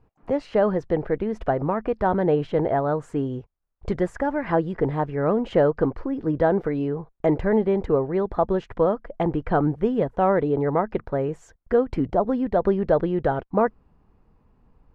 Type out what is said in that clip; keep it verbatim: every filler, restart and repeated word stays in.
This show has been produced by Market Domination, L L C. To discover how you can have your own show completely done for you and turn it into a real published book and become the authority in your marketplace, go to w w w dot market